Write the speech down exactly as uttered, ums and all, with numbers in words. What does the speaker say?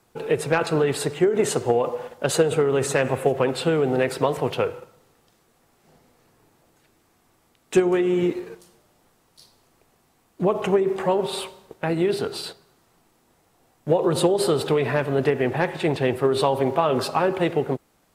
It's about to leave security support as soon as we release sample four point two in the next month or two. Do we, what do we promise our users? What resources do we have in the Debian packaging team for resolving bugs? I had people